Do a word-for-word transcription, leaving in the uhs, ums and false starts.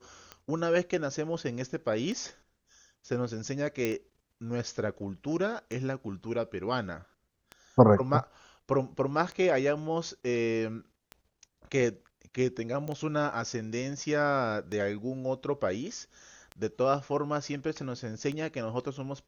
Una vez que nacemos en este país, se nos enseña que nuestra cultura es la cultura peruana. Por Correcto. más, por, por más que hayamos, eh, que, que tengamos una ascendencia de algún otro país, de todas formas siempre se nos enseña que nosotros somos